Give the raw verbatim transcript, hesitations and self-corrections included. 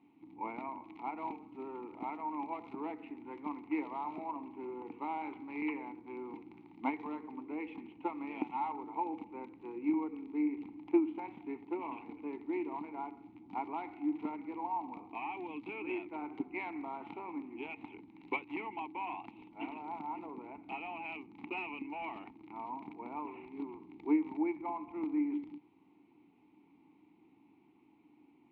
Well, I don't, uh, I don't know what directions they're going to give. I want them to advise me and to make recommendations to me, and I would hope that uh, you wouldn't be too sensitive to them. If they agreed on it, I'd, I'd like you to try to get along with them. I will do that. At least I'd begin by assuming you. Yes, sir. But you're my boss. Well, I, I know that. I don't have seven more. No, well, you, we've, we've gone through these